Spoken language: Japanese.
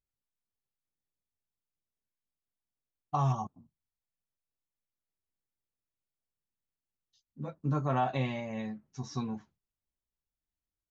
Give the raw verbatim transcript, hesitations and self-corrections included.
ああ、だ、だから、えーっと、その、